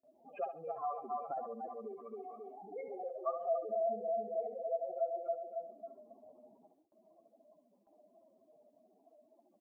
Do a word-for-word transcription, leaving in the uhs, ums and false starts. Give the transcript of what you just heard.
showing me how to decide my day.